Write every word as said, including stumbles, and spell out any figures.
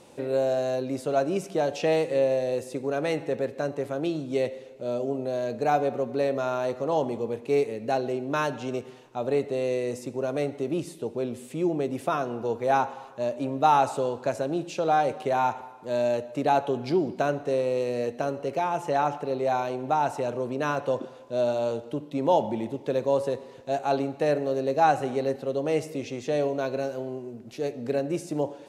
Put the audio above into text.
Per l'isola di Ischia c'è eh, sicuramente per tante famiglie eh, un grave problema economico, perché eh, dalle immagini avrete sicuramente visto quel fiume di fango che ha eh, invaso Casamicciola e che ha eh, tirato giù tante, tante case, altre le ha invase, ha rovinato eh, tutti i mobili, tutte le cose eh, all'interno delle case, gli elettrodomestici. C'è un grandissimo